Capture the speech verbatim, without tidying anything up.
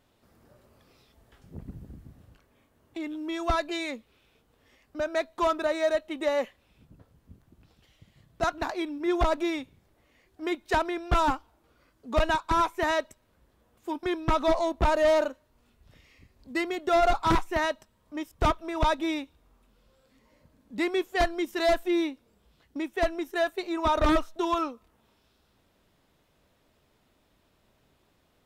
In Milwaukee, me me kondra yere tide. Tak na in Milwaukee, mi chami ma gonna asset fu mi mago operer. Di mi doro asset, mi stop Milwaukee. Di mi fen misrefi, mi fen misrefi in wa rolstoel.